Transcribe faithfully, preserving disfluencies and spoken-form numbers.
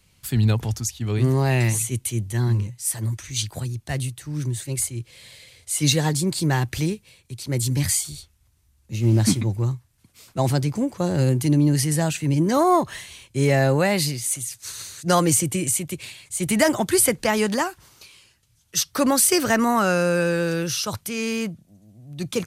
féminin pour tout ce qui brille. Ouais, c'était dingue. Ça non plus, j'y croyais pas du tout. Je me souviens que c'est, c'est Géraldine qui m'a appelée et qui m'a dit merci. J'ai dit merci pourquoi ? Bah enfin t'es con quoi, t'es nominé au César. Je fais mais non. Et euh, ouais, j'ai, c'est... non mais c'était c'était c'était dingue. En plus cette période-là, je commençais vraiment, euh, je sortais de quelques